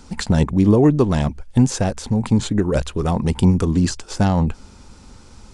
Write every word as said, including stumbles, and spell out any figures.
Next night, we lowered the lamp and sat smoking cigarettes without making the least sound.